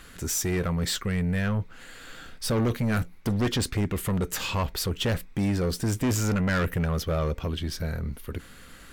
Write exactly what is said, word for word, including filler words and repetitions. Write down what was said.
to see it on my screen now. So looking at the richest people from the top, so Jeff Bezos, this this is an American now as well, apologies um, for the